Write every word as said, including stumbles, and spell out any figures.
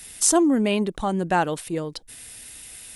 Some remained upon the battlefield.